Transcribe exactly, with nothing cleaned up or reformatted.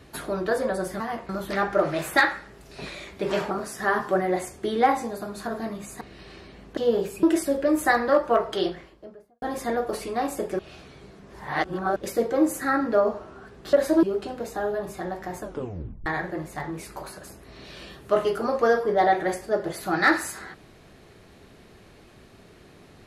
juntos y nos hacemos una promesa de que vamos a poner las pilas y nos vamos a organizar. Que sí que estoy pensando porque empecé a organizar la cocina y se quedó. Estoy pensando que yo quiero empezar a organizar la casa, a organizar mis cosas. Porque cómo puedo cuidar al resto de personas